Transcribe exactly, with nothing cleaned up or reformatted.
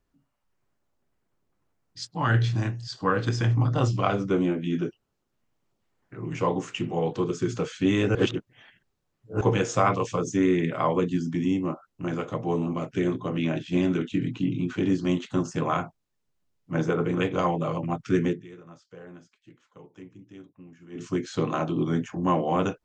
Esporte, né? Esporte é sempre uma das bases da minha vida. Eu jogo futebol toda sexta-feira. Eu começado a fazer aula de esgrima, mas acabou não batendo com a minha agenda. Eu tive que, infelizmente, cancelar. Mas era bem legal, dava uma tremedeira nas pernas, que tinha que ficar o tempo inteiro com o joelho flexionado durante uma hora.